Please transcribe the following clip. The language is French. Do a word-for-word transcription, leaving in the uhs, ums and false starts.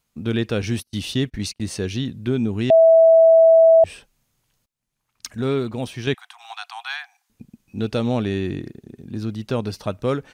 de l'État justifié puisqu'il s'agit de nourrir le grand sujet que tout le monde attendait, notamment les, les auditeurs de Stratpol,